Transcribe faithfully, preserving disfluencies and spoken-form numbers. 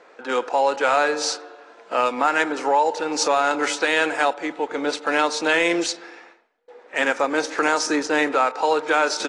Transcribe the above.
I do apologize. Uh, my name is Ralton, so I understand how people can mispronounce names. And if I mispronounce these names, I apologize to